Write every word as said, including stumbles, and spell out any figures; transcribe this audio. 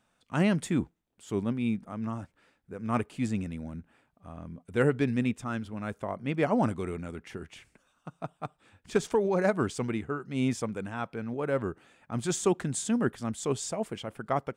I am too. So let me, I'm not, I'm not accusing anyone. Um, there have been many times when I thought, maybe I want to go to another church. Just for whatever. Somebody hurt me, something happened, whatever. I'm just so consumer because I'm so selfish. I forgot the